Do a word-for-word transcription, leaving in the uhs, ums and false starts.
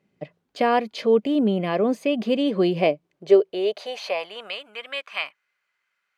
चार छोटी मीनारों से घिरी हुई है, जो एक ही शैली में निर्मित हैं।